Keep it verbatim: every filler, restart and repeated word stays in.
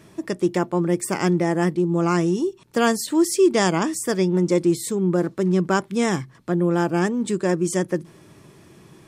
Ketika pemeriksaan darah dimulai, transfusi darah sering menjadi sumber penyebabnya. Penularan juga bisa terjadi